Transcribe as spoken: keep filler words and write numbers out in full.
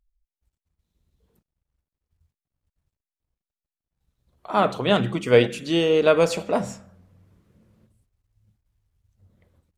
Ah, trop bien, du coup, tu vas étudier là-bas sur place.